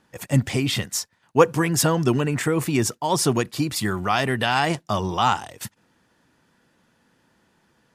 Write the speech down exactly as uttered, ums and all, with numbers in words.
and patience. What brings home the winning trophy is also what keeps your ride or die alive.